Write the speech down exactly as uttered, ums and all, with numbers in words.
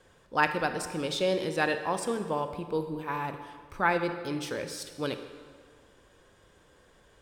like about this commission is that it also involved people who had private interest when it